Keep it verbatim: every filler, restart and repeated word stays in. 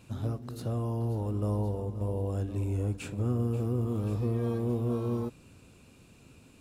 حق تعالی با علی اکبر